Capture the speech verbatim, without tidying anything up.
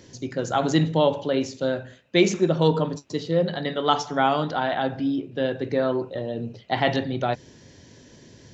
because I was in fourth place for basically the whole competition, and in the last round I, I beat the the girl um, ahead of me by